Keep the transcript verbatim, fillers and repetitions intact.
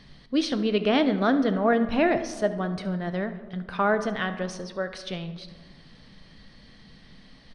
"We shall meet again in London or in Paris," said one to another, and cards and addresses were exchanged.